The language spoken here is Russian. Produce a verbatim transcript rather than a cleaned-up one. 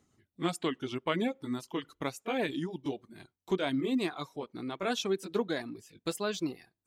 Настолько же понятно, насколько простая и удобная. Куда менее охотно напрашивается другая мысль, посложнее.